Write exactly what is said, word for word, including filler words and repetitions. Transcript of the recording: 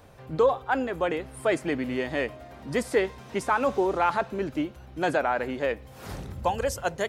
दो अन्य बड़े फैसले भी लिए हैं, जिससे किसानों को राहत मिलती नजर आ रही है। कांग्रेस अध्यक्ष